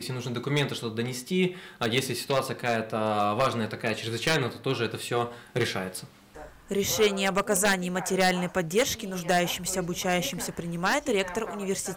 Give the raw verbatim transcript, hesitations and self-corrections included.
Если нужны документы, что-то донести, а если ситуация какая-то важная, такая чрезвычайная, то тоже это все решается. Решение об оказании материальной поддержки нуждающимся обучающимся принимает ректор университета.